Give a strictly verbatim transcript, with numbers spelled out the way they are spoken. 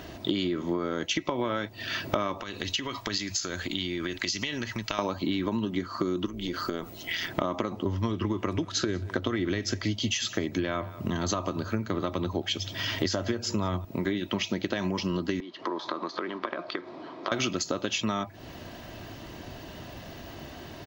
и в чиповой, чиповых позициях, и в редкоземельных металлах, и во многих других, в многой другой продукции, которая является критической для западных рынков и западных обществ. И, соответственно, говорить о том, что на Китай можно надавить просто в одностороннем порядке, также достаточно